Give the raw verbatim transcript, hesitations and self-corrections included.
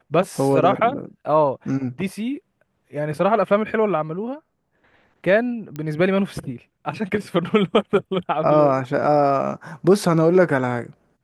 بس هو ده صراحه ال... اه مم. دي سي، يعني صراحه الافلام الحلوه اللي عملوها كان بالنسبه لي مان اوف ستيل عشان كريستوفر نولان برضه اللي اه عمله. عشان اه بص انا اقول لك على حاجه.